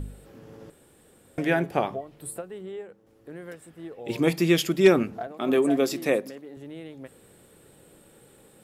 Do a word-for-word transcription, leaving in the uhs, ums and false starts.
Wir ein Paar. Ich möchte hier studieren, an der Universität.